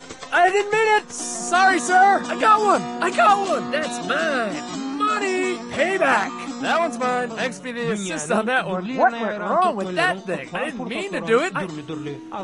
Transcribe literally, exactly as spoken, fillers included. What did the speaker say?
I didn't mean it! Sorry, sir! I got one! I got one! That's mine! Money! Payback! That one's mine. Thanks for the assist on that one. What went wrong with that thing? I didn't mean to do it. I